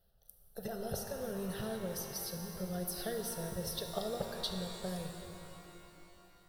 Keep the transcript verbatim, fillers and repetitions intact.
The Alaska Marine Highway System provides ferry service to all of Kachimok Bay.